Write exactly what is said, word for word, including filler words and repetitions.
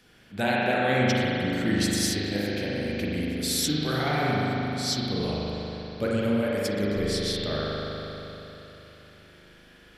that, that range can increase significantly. It can be super high and super low. But you know what? It's a good place to start.